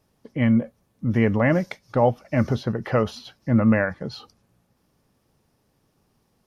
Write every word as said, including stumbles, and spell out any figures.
in the Atlantic, Gulf, and Pacific coasts in the Americas.